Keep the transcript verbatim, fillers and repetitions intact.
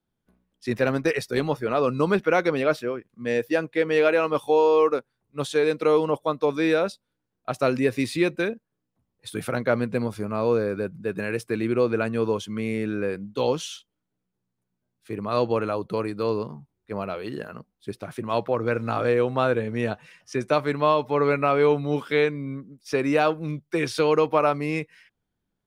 Sinceramente, estoy emocionado. No me esperaba que me llegase hoy. Me decían que me llegaría a lo mejor, no sé, dentro de unos cuantos días, hasta el diecisiete. Estoy francamente emocionado de, de, de tener este libro del año dos mil dos, firmado por el autor y todo. Qué maravilla, ¿no? Si está firmado por Bernabéu, madre mía. Si está firmado por Bernabéu Mugen, sería un tesoro para mí